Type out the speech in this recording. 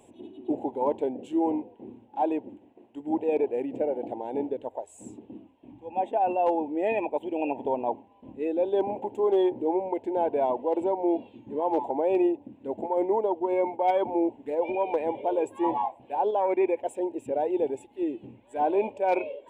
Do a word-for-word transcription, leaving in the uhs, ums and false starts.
uku ga watan Jun alif dubu ɗaya da ɗari tara da tamanin da takwas. To masha Allah, menene makasudin wannan fitowar naku? Eh lalle mun fito ne domin mu tuna da gwarzonmu Imamu Khomeini da kuma nuna goyon bayanmu ga yan uwanmu yan Palestine da Allah wadai da ƙasan Isra'ila da suke zaluntar